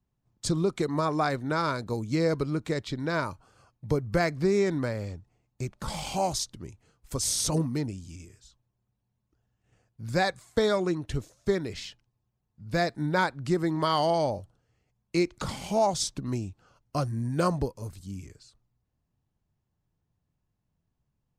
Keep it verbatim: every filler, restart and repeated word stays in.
to look at my life now and go, yeah, but look at you now. But back then, man, it cost me for so many years. That failing to finish, that not giving my all, it cost me a number of years.